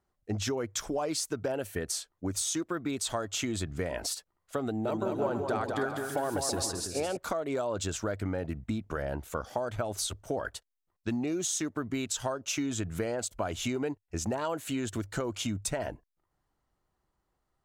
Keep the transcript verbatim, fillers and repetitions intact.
Enjoy twice the benefits with SuperBeets Heart Chews Advanced. From the number, the number one doctor, doctor, pharmacist, and cardiologist recommended Beet brand for heart health support, the new SuperBeets Heart Chews Advanced by Human is now infused with Co Q ten.